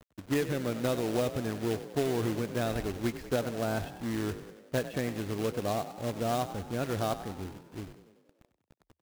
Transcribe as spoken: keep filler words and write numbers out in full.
to give him another weapon in Will Fuller, who went down, I think it was week seven last year. That changes the look of the, of the offense. DeAndre Hopkins is, is